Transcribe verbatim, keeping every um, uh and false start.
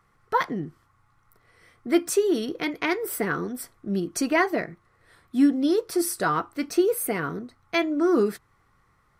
button. The T and N sounds meet together. You need to stop the T sound and move